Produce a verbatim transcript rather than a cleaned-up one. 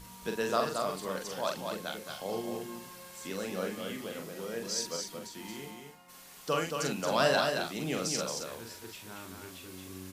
But there's other times where it's quite, you get that whole feeling over you when a word is spoken to you. Don't deny that within yourself.